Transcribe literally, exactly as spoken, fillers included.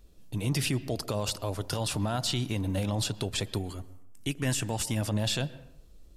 Een interviewpodcast over transformatie in de Nederlandse topsectoren. Ik ben Sebastiaan van Essen.